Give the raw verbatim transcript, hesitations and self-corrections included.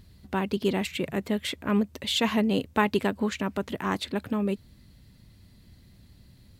party के राष्ट्रीय अध्यक्ष अमित शाह ने पार्टी का घोषणा पत्र आज लखनऊ में